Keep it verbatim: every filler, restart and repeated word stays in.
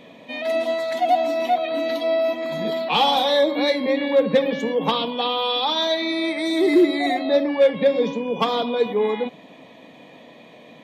ay men wertem suhanay men wertem suhanay